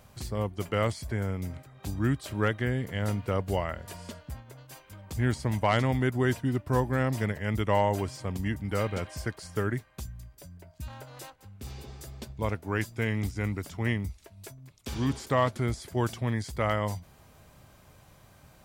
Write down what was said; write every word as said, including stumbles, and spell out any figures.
Some of the best in roots reggae and dubwise. Here's some vinyl midway through the program. Going to end it all with some Mutant Dub at six thirty. A lot of great things in between. Rootstatus, four twenty style.